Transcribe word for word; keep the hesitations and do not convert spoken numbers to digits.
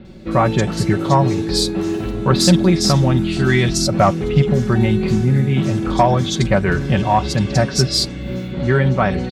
projects of your colleagues, or simply someone curious about the people bringing community and college together in Austin, Texas, you're invited.